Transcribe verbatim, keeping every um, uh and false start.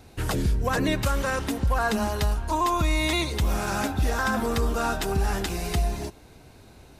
Wanipanga kupalala ui wapya mulunga kulange